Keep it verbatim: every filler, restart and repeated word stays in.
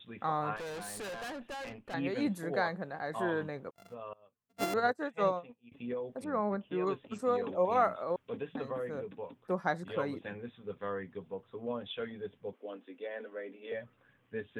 嗯，对，是，但是但感觉一直干可能还是那个，比如说他这种，他这种，比如说偶尔偶尔都还是可以的。